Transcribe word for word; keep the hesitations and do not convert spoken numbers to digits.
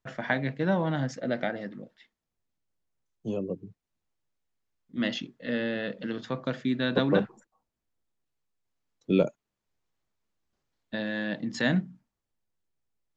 في حاجة كده وأنا هسألك عليها دلوقتي. يلا بينا. ماشي. آه اللي بتفكر فيه ده دولة؟ فكرت. لا. آه إنسان؟